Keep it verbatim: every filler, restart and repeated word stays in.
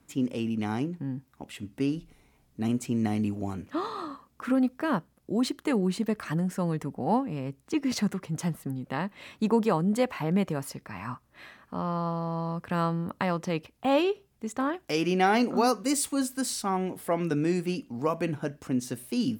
nineteen eighty-nine. 음. Option B, nineteen ninety-one. 그러니까 오십 대 오십의 가능성을 두고 예, 찍으셔도 괜찮습니다. 이 곡이 언제 발매되었을까요? 어, 그럼 I'll take A this time. eighty-nine. Well, this was the song from the movie Robin Hood, Prince of Thieves.